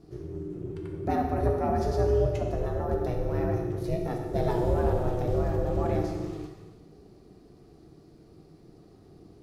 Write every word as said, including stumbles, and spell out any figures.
Pero por ejemplo, a veces es mucho tener noventa y nueve, ¿sí? De la uno a la noventa y nueve memorias.